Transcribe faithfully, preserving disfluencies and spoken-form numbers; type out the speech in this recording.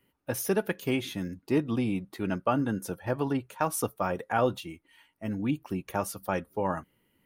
Acidification did lead to an abundance of heavily calcified algae and weakly calcified forum.